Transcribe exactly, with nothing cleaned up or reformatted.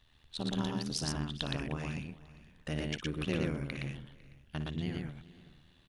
Sometimes the sound died away, then it grew clearer again, and nearer.